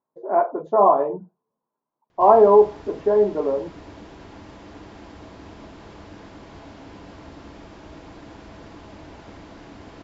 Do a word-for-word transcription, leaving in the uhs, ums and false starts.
at the time, Eyulf the Chamberlain